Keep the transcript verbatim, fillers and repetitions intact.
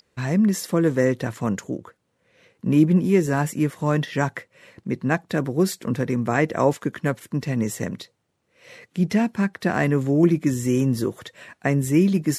geheimnisvolle Welt davontrug. Neben ihr saß ihr Freund Jacques mit nackter Brust unter dem weit aufgeknöpften Tennishemd. Gita packte eine wohlige Sehnsucht, ein seliges